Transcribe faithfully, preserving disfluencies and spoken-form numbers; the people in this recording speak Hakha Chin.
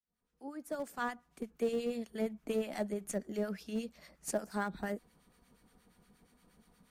Uico fat tite lente an i calh lio hi zoh hna hmanh.